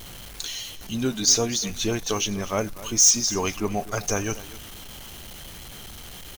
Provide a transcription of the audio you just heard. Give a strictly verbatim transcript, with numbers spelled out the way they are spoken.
Une note de service du directeur général précise le règlement intérieur